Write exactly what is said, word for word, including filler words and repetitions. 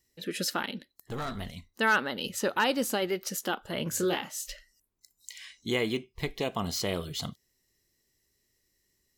which was fine. There aren't many. There aren't many. So I decided to stop playing Celeste. Yeah, you'd picked up on a sale or something.